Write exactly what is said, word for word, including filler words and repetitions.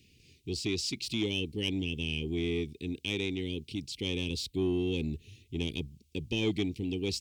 You'll see a sixty-year-old grandmother with an eighteen-year-old kid straight out of school and, you know, a, a bogan from the West